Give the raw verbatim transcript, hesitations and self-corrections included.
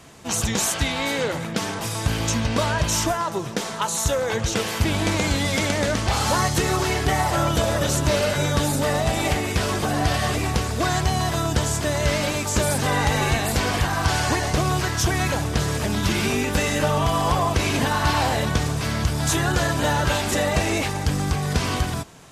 To steer to my travel, I search of fear. Why do we never learn to stay away? Whenever the stakes are high, we pull the trigger and leave it all behind till another day.